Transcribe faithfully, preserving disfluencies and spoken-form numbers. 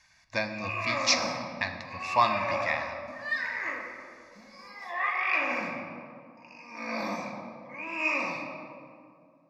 Then the feature and the fun began.